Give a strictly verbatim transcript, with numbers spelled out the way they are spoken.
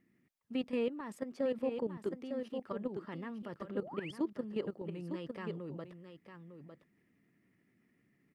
Vì thế mà sân chơi vô cùng tự tin khi có đủ khả năng và thực lực để giúp thương hiệu của mình ngày càng nổi bật.